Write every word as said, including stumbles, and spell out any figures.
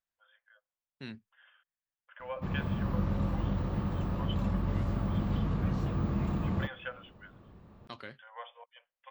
Hum. Porque, eu, porque assim, eu gosto, gosto muito de experienciar as coisas. Ok. Eu gosto de ouvir